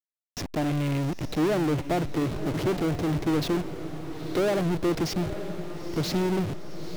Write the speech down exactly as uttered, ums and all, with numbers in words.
Para estudiando parte, objeto de esta investigación, todas las hipótesis posibles